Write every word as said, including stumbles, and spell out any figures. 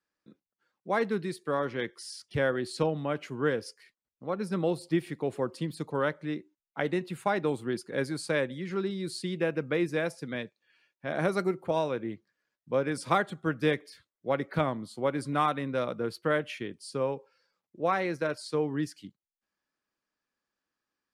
Why do these projects carry so much risk? What is the most difficult for teams to correctly identify those risks? As you said, usually you see that the base estimate ha- has a good quality, but it's hard to predict what it comes, what is not in the, the spreadsheet. So why is that so risky?